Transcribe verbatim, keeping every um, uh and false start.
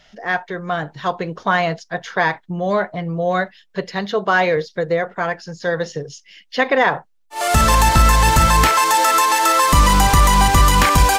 after month, helping clients attract more and more potential buyers for their products and services. Check it out.